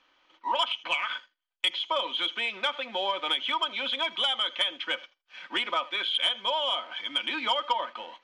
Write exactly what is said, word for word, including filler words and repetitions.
Rorschach exposed as being nothing more than a human using a glamour cantrip. Read about this and more in the New York Oracle.